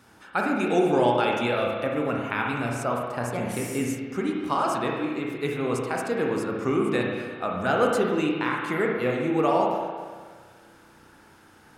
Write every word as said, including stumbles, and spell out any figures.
I think the overall idea of everyone having a self-testing yes. kit is pretty positive. If, if it was tested, it was approved and uh, relatively accurate, you know, you would all